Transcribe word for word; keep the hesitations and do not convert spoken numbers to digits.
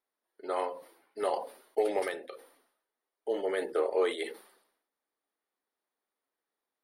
no, no, un momento. un momento, oye .